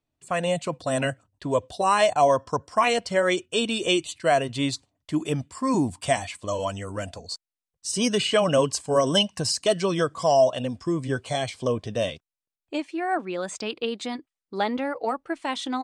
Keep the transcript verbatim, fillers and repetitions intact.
Financial Planner to apply our proprietary eighty-eight strategies to improve cash flow on your rentals. See the show notes for a link to schedule your call and improve your cash flow today. If you're a real estate agent, lender, or professional